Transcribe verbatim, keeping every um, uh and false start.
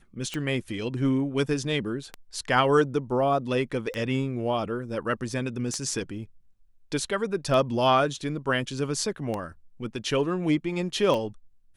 Mister Mayfield, who, with his neighbors, scoured the broad lake of eddying water that represented the Mississippi, discovered the tub lodged in the branches of a sycamore, with the children weeping and chilled,